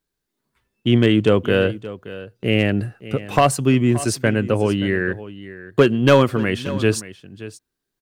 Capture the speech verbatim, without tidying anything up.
Ime Udoka, Udoka and, and possibly being possibly suspended, being the, whole suspended the whole year, but no information, but no just, information, just